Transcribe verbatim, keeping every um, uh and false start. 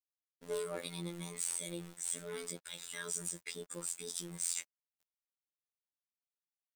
They were in an immense setting, surrounded by thousands of people speaking the street.